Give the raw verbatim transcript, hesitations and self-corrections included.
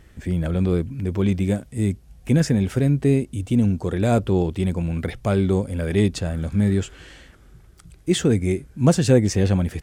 en fin, hablando de, de política, eh, que nace en el frente y tiene un correlato o tiene como un respaldo en la derecha, en los medios. Eso de que, más allá de que se haya manifestado